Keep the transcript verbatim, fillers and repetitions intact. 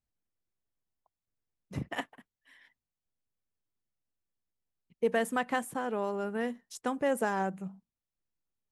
E parece uma caçarola, né? De tão pesado.